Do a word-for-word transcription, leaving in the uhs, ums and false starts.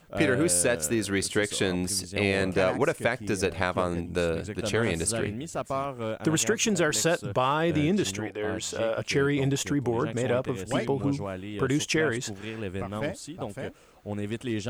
Peter, who sets these restrictions, and uh, what effect does it have on the, the cherry industry? The restrictions are set by the industry. There's uh, a cherry industry board made up of people who produce cherries.